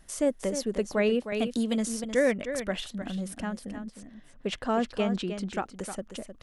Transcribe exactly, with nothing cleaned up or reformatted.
said this with a grave and even a stern expression on his countenance, which caused Genji to drop the subject.